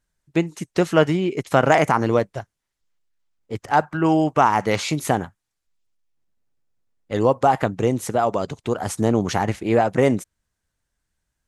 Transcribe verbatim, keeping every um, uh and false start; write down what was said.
بنتي الطفله دي اتفرقت عن الواد ده، اتقابلوا بعد عشرين سنه. الواد بقى كان برنس بقى، وبقى دكتور اسنان ومش عارف ايه، بقى برنس.